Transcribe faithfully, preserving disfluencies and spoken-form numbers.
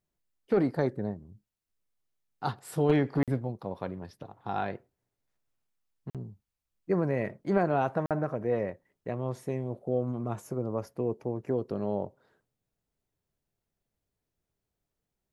距離書いてないの？あ、そういうクイズ本かわかりました。はい。うん。でもね、今の頭の中で山手線をこうまっすぐ伸ばすと東京都の